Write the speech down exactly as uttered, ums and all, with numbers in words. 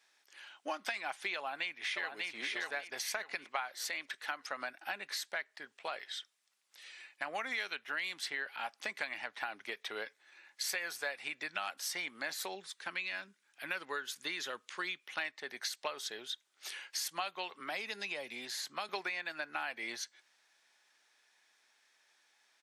One thing I feel I need to share oh, with you is that the second bite seemed to come from an unexpected place. Now, one of the other dreams here, I think I'm going to have time to get to it, says that he did not see missiles coming in. In other words, these are pre-planted explosives, smuggled, made in the eighties, smuggled in in the nineties.